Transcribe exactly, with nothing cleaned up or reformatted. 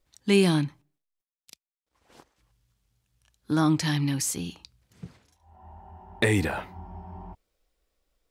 Leon. Long time no see. Ada.